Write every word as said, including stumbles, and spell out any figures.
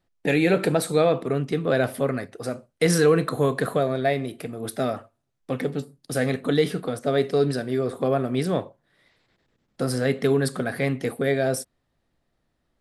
Pero yo lo que más jugaba por un tiempo era Fortnite. O sea, ese es el único juego que he jugado online y que me gustaba. Porque, pues, o sea, en el colegio, cuando estaba ahí, todos mis amigos jugaban lo mismo. Entonces ahí te unes con la gente, juegas.